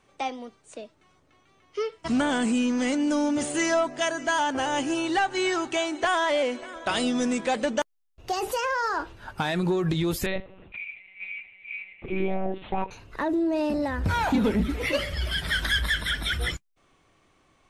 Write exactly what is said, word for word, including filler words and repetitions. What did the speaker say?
है मुझसे। ना ही मैनू मिसियो करदा ना ही लव यू कहंदा है, टाइम नहीं कटदा। कैसे हो? आई एम गुड, यू से? अब मेला